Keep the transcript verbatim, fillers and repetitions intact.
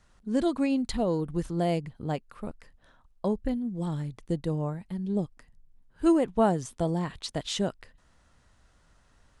Little green toad with leg like crook, open wide the door and look. Who it was the latch that shook?